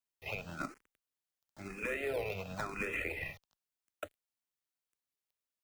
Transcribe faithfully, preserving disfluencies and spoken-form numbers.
Yella yiwen yella ulac-it.